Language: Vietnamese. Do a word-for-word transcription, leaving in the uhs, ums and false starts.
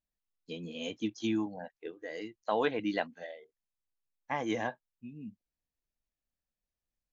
Nhẹ nhẹ, chill chill mà, kiểu, để tối hay đi làm về. À, vậy hả? Ừm.